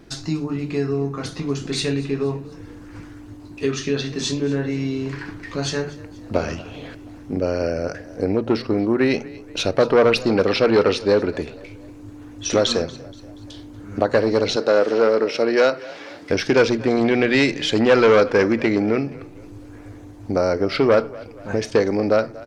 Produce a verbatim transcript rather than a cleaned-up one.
Kastigurik edo, kastigo espezialik edo euskera zaiten zinduenari klasean? Bai, ba, enotuzko inguri zapatu arrastin errosario arrastea aurretik, klasean. Bakarrik errazeta errosarioa, euskera zaiten gindueneri seinale bat egite ginduen, ba, gauzu bat, maizteak emon da.